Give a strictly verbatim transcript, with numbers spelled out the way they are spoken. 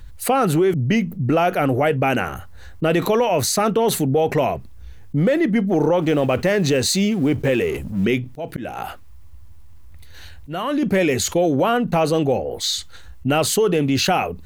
Fans wave big black and white banner. Now the color of Santos Football Club. Many people rock the number ten jersey with Pele make popular. Now only Pele score one thousand goals. Now so them they shout,